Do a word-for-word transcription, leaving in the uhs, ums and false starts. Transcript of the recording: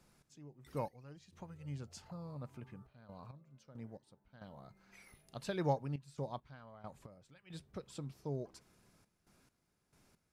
See what we've got. Although this is probably going to use a ton of flipping power. one hundred twenty watts of power. I'll tell you what, we need to sort our power out first. Let me just put some thought